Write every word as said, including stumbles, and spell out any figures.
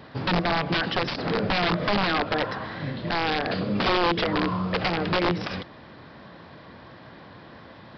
involve not just male and female, but uh, age and uh, race.